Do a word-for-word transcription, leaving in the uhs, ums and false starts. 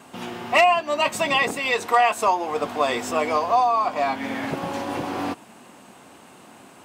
And the next thing I see is grass all over the place. I go, oh heck.